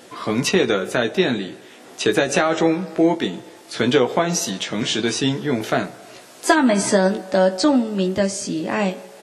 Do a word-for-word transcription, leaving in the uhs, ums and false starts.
恒切的在店里，且在家中剥饼，存着欢喜诚实的心用饭，赞美神得众民的喜爱。